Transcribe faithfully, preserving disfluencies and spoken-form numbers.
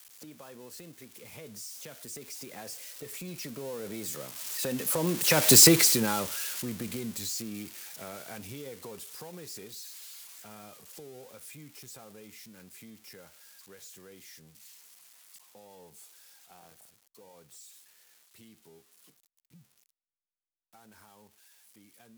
The Bible simply heads chapter sixty as the future glory of Israel. So from chapter sixty now, we begin to see uh, and hear God's promises uh, for a future salvation and future restoration of uh, God's people, and how the and